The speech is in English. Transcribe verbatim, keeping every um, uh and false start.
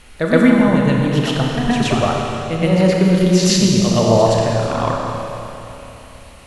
Every now and then he will come passersby and ask if he can see a lost half hour.